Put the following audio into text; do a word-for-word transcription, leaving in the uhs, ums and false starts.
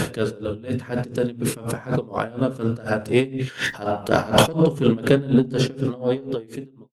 هكذا. لو لقيت حد تاني بيفهم في حاجة معينة فأنت هت إيه هت- هتحطه في المكان اللي أنت شايف إن هو يقدر يفيد المجتمع.